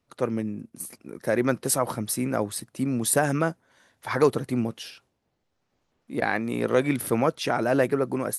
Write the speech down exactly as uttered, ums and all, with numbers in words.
اكتر من س- تقريبا تسعة وخمسين او ستين مساهمة في حاجة و30 ماتش. يعني الراجل في ماتش على الاقل هيجيب لك جون